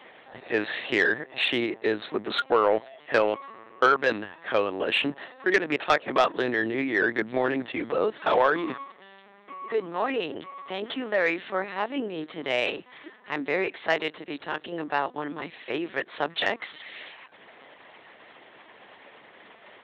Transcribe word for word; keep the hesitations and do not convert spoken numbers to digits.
is here. She is with the Squirrel Hill Urban Coalition. We're going to be talking about Lunar New Year. Good morning to you both. How are you? Good morning. Thank you, Larry, for having me today. I'm very excited to be talking about one of my favorite subjects.